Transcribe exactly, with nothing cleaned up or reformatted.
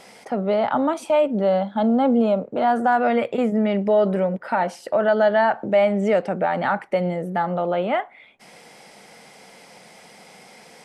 Tabii ama şeydi hani ne bileyim biraz daha böyle İzmir, Bodrum, Kaş oralara benziyor tabii hani Akdeniz'den dolayı.